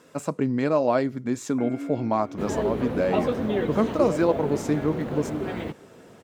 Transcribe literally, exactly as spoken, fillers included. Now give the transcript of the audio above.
essa primeira live desse novo formato, dessa nova ideia. Eu quero trazê-la para você e ver o que, que você